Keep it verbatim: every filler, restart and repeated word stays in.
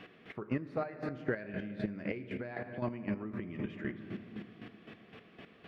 for insights and strategies in the H V A C, plumbing, and roofing industries.